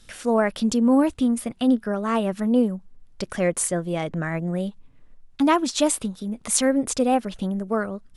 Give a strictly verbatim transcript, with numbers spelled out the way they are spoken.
"Flora can do more things than any girl I ever knew," declared Sylvia admiringly. "And I was just thinking that the servants did everything in the world.